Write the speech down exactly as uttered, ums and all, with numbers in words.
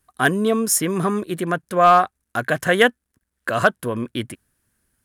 अन्यं सिंहम् इति मत्वा अकथयत् कः त्वम् इति ।